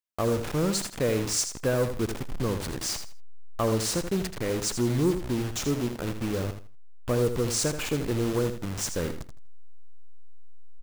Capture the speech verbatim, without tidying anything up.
Our first case dealt with hypnosis. Our second case removed the intruding idea by a perception in a waking state.